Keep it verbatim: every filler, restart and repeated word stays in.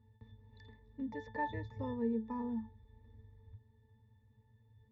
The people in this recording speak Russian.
ну ты скажи слово ебало